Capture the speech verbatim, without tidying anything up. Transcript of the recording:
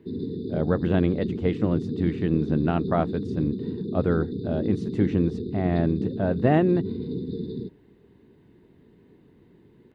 uh, representing educational institutions and nonprofits and other uh, institutions. And uh, then